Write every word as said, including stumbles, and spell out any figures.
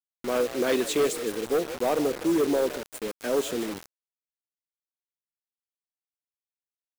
Maar mij het eerste is er wel warme poeiermotor voor Elsen.